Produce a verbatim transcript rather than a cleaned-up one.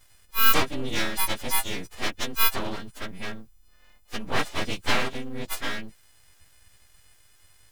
Seven years of his youth had been stolen from him, and what had he got in return?